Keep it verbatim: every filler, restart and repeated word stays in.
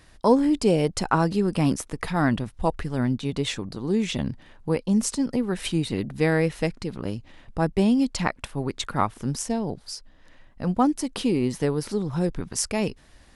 All who dared to argue against the current of popular and judicial delusion were instantly refuted very effectively by being attacked for witchcraft themselves, and once accused there was little hope of escape.